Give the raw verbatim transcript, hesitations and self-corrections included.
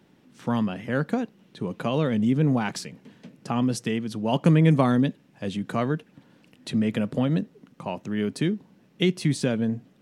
From a haircut to a color and even waxing, Thomas David's welcoming environment has you covered. To make an appointment, call three oh two, eight two seven,